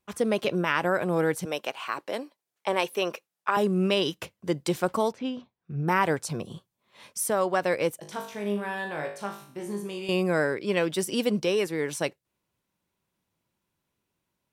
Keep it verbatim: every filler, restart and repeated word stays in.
have to make it matter in order to make it happen. And I think I make the difficulty matter to me. So whether it's a tough training run or a tough business meeting or, you know, just even days where you're just like,